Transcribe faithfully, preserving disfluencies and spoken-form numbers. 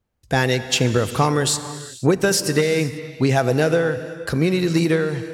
Hispanic Chamber of Commerce. With us today, we have another community leader,